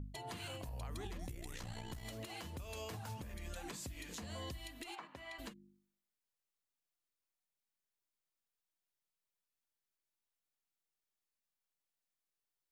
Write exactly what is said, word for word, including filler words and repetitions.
Oh, I really need it. Oh, baby, let me see it.